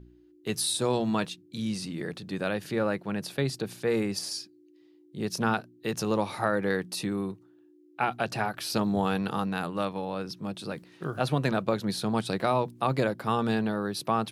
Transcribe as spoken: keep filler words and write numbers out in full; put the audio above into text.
it's so much easier to do that. I feel like when it's face-to-face, it's not, it's a little harder to a- attack someone on that level as much as like, sure. That's one thing that bugs me so much. Like I'll, I'll get a comment or a response